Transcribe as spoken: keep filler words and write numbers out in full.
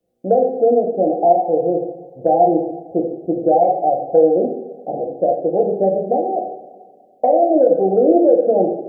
Let sinners can offer his body to, to God as holy and acceptable because of that. Only a believer can